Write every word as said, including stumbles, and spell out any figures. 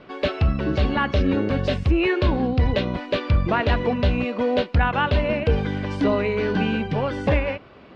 De ladinho que eu te ensino, baila comigo pra valer. Sou eu e você.